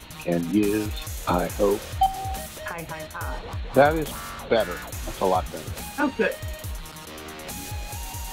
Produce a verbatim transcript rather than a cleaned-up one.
can use, I hope. Hi, hi, hi. That is better. That's a lot better. Oh, good.